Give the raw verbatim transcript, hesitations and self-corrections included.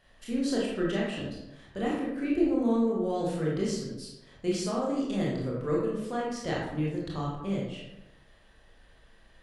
few such projections, but after creeping along the wall for a distance, they saw the end of a broken flagstaff near the top edge.